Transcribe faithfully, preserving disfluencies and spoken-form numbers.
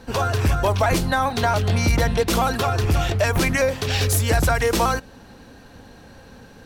But right now, not me, then they call. Every day, see us how they ball.